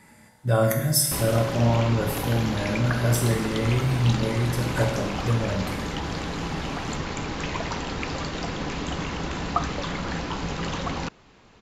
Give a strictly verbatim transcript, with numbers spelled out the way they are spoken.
Darkness fell upon the four men as they lay in wait atop the bank.